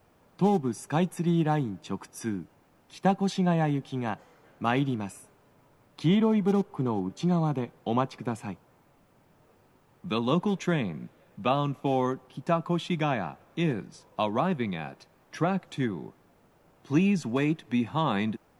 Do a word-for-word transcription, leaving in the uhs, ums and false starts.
東武スカイツリーライン直通北越谷行きが参ります。黄色いブロックの内側でお待ちください。 The local train bound for Kitakoshigaya is arriving at track two. Please wait behind